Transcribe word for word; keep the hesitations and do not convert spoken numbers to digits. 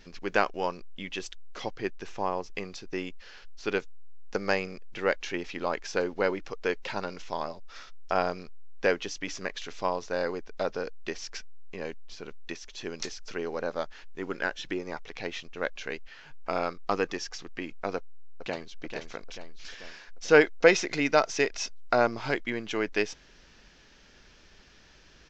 With that one, you just copied the files into the sort of the main directory, if you like. So where we put the Canon file, um, there would just be some extra files there with other disks, you know, sort of disk two and disk three or whatever. They wouldn't actually be in the application directory. Um, other disks would be, other games would be games, different. Games, games. So basically that's it. Um, hope you enjoyed this.